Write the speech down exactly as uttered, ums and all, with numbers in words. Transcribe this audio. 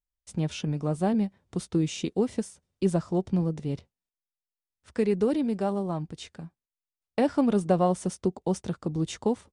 Сневшими глазами пустующий офис и захлопнула дверь. В коридоре мигала лампочка. Эхом раздавался стук острых каблучков